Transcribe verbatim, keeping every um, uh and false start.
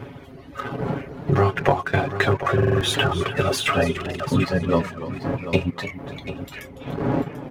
Rockbocker co-produced and illustrated with a of ancient